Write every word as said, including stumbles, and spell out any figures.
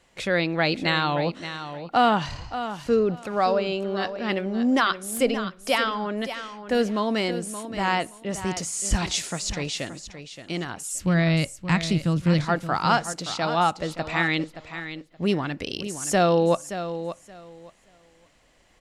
Picturing right picturing now, right now. Uh, uh, food throwing, food throwing kind of not kind of sitting not down, down, those moments, those moments that just that lead to such frustration, frustration in us, where it where actually it feels really actually hard, feels for, really us hard for us to show up to as the parent, as the parent we want to be. We so, so, so.